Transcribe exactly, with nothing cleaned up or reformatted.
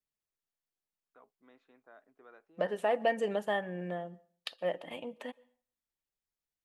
طب ماشي، انت انت بدأتيها بس امتى؟ ساعات بنزل مثلا. بدأتها امتى؟